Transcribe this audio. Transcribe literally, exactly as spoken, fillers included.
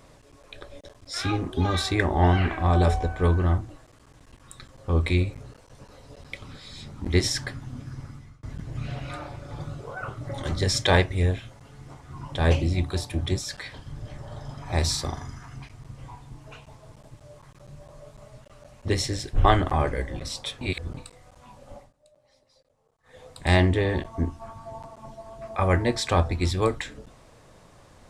See, now see on all of the program. Okay, disk, just type here, type is equals to disk as on. This is unordered list, and uh, our next topic is what?